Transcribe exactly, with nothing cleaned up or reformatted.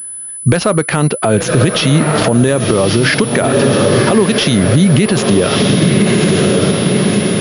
Besser bekannt als Richie von der Börse Stuttgart. Hallo Richie, wie geht es dir?